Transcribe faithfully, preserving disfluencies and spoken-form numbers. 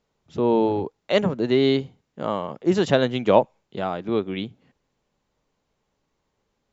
So end of the day uh it's a challenging job, yeah, I do agree.